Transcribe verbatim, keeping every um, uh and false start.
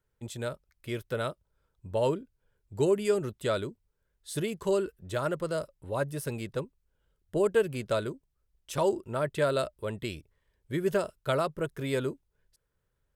ంచిన కీర్తన, bowl, గోడియో నృత్యాలు, శ్రీ ఖోల్ జానపద వాద్య సంగీతం, పోటర్ గీతాలు, ఛౌ నాట్యాల వంటి వివిధ కళా ప్రక్రియలు